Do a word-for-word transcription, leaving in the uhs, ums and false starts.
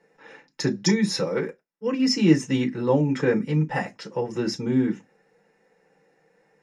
to do so. What do you see as the long-term impact of this move?